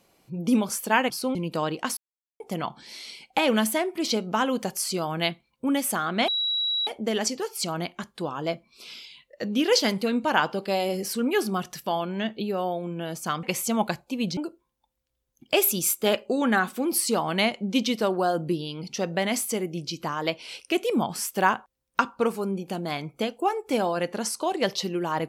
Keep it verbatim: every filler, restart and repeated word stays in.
dimostrare che sono genitori? Assolutamente no. È una semplice valutazione, un esame della situazione attuale. Di recente ho imparato che sul mio smartphone, io ho un Samsung, che siamo cattivi, esiste una funzione digital well-being, cioè benessere digitale, che ti mostra approfonditamente quante ore trascorri al cellulare,